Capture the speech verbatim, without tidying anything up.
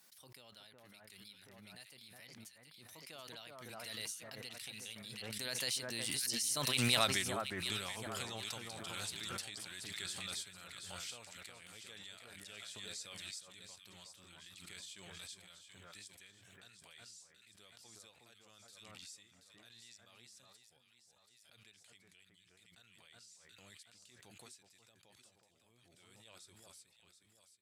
procureur de la République de Nîmes, Nathalie Velt, et procureur de la République d'Alès, Abdelkrim Grigny, de l'attachée de justice, Sandrine Mirabello, de la représentante de l'inspectrice de l'éducation nationale en charge du cadre régalien à la direction des services départementaux de l'éducation nationale d'Estelle, Anne Brace, et de la proviseure adjointe du lycée, Anne-Lise Marie Sainte-Croix. Abdelkrim Grigny et Anne Brace ont expliqué pourquoi c'était important pour eux de venir à ce procès.